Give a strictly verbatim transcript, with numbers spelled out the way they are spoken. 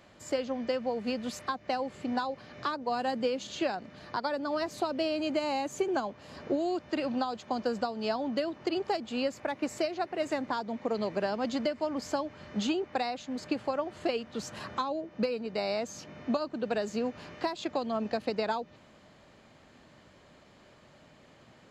sejam devolvidos até o final agora deste ano. Agora, não é só B N D E S, não. O Tribunal de Contas da União deu trinta dias para que seja apresentado um cronograma de devolução de empréstimos que foram feitos ao B N D E S, Banco do Brasil, Caixa Econômica Federal,